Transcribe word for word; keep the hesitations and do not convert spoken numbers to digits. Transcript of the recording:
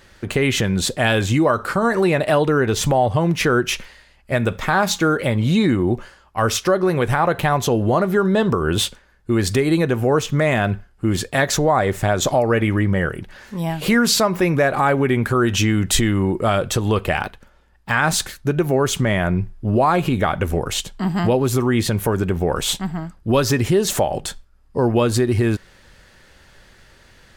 as you are currently an elder at a small home church, and the pastor and you are struggling with how to counsel one of your members who is dating a divorced man whose ex-wife has already remarried. Yeah. Here's something that I would encourage you to uh, to look at. Ask the divorced man why he got divorced. Mm-hmm. What was the reason for the divorce? Mm-hmm. Was it his fault, or was it his